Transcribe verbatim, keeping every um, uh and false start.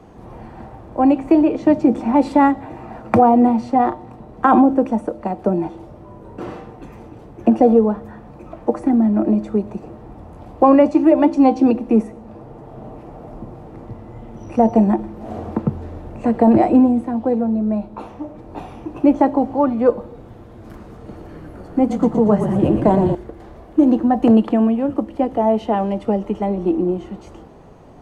Onixili xochitlasha wanasha amo totlasokatonal. Intlayua oksemano nechwitik. Wan nechilwi machinechimiktis. Tlakana tlakana ininsankuelo nime. Nitlakukulyo. Nechkukuwasayenkani. Nenikmatinikyomoyolko piyaka esha onechwaltitlanili inishochitl.